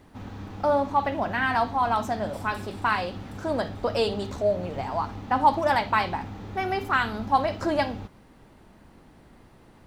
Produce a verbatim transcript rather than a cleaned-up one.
เออพอเป็นหัวหน้าแล้วพอเราเสนอความคิดไปคือเหมือนตัวเองมีธงอยู่แล้วอะแล้วพอพูดอะไรไปแบบไม่ไม่ฟังพอไม่คือยัง